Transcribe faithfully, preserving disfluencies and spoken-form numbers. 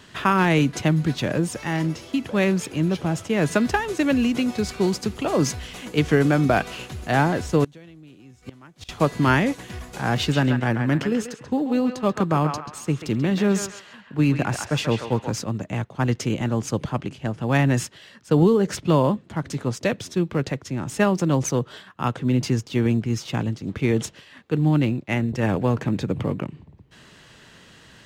high temperatures and heat waves in the past year, sometimes even leading to schools to close, if you remember. Uh, so joining me is Nyamach Hotmai. Uh, she's an environmentalist who will talk about safety measures with a special focus on the air quality and also public health awareness. So we'll explore practical steps to protecting ourselves and also our communities during these challenging periods. Good morning and uh, welcome to the program.